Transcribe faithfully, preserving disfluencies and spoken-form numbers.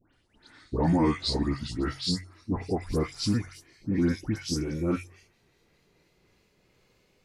Damals handelt es Westen noch auf Plätzen in ländlichsten Ländern